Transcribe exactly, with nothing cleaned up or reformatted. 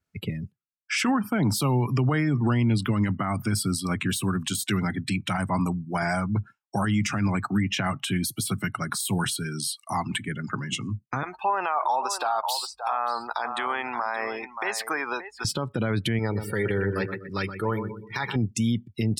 I can. Sure thing. So the way Rain is going about this is like you're sort of just doing like a deep dive on the web, or are you trying to like reach out to specific like sources um, to get information? I'm pulling out all the stops. All the stops. Um, I'm doing my basically the, the stuff that I was doing on the freighter, like like going hacking deep into